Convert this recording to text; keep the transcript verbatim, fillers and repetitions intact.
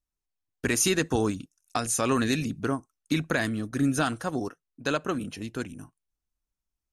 Presiede poi, al Salone del Libro, il Premio Grinzane Cavour della provincia di Torino.